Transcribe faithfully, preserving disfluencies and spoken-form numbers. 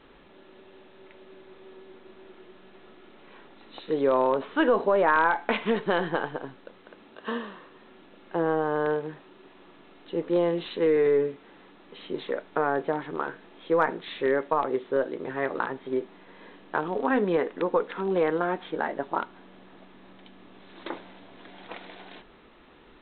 是有四个活牙，嗯，这边是洗手呃叫什么洗碗池，不好意思，里面还有垃圾。然后外面如果窗帘拉起来的话。